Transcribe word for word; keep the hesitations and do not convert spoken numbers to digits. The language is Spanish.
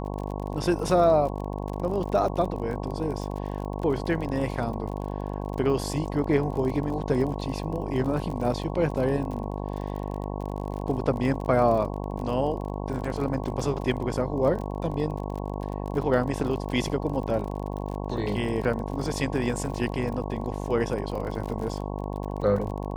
No sé, o sea, no me gustaba tanto, pues, entonces por eso terminé dejando. Pero sí creo que es un hobby que me gustaría muchísimo, irme al gimnasio para estar en, como también para no tener solamente un pasatiempo que sea jugar, también mejorar mi salud física como tal. Porque sí, realmente no se siente bien sentir que no tengo fuerza y eso a veces, ¿entendés? Claro.